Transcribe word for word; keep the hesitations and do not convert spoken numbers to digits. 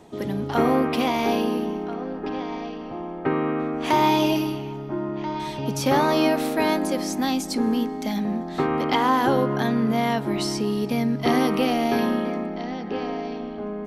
but I'm okay. Hey, you tell your friends it's nice to meet them, but I hope I never see them again.